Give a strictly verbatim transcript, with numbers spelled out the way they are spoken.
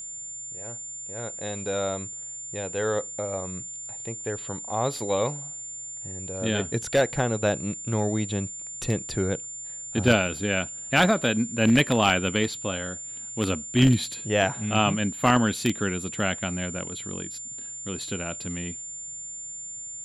Yeah, yeah, and um, yeah, they're um, I think they're from Oslo, and uh, yeah. it's got kind of that Norwegian tint to it. It uh, does, yeah. And I thought that that Nikolai, the bass player, was a beast. Yeah. Mm-hmm. Um, and Farmer's Secret is a track on there that was really really stood out to me.